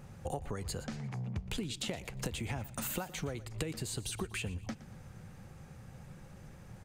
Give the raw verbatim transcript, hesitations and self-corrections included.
Operator, please check that you have a flat rate data subscription.